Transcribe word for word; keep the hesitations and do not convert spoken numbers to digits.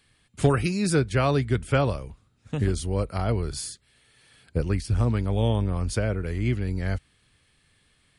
For he's a jolly good fellow is what I was at least humming along on Saturday evening after